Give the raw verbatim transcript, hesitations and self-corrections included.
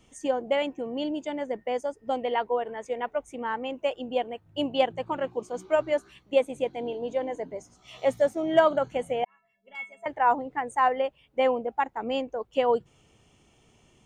de veintiún mil millones de pesos, donde la gobernación aproximadamente invierte, invierte con recursos propios diecisiete mil millones de pesos. Esto es un logro que se da gracias al trabajo incansable de un departamento que hoy